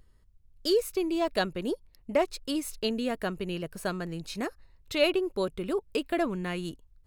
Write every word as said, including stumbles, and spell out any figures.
East India company, Dutch east India కంపెనీలకు సంబంధించిన trading పోర్టులు ఇక్కడ ఉన్నాయి.